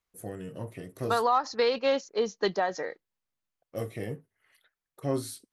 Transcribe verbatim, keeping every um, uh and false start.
California. Okay, But because Las Vegas is the desert. okay, because